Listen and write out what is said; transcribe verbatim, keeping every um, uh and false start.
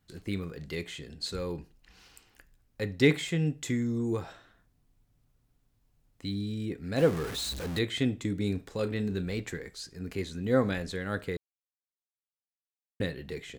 the theme of addiction. So addiction to the metaverse, addiction to being plugged into the matrix. In the case of the Neuromancer, in our case, internet addiction.